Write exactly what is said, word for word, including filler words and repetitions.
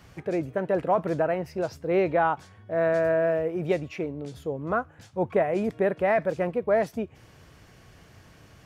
di tante altre opere, da Renzi la strega eh, e via dicendo, insomma, ok? Perché? Perché anche questi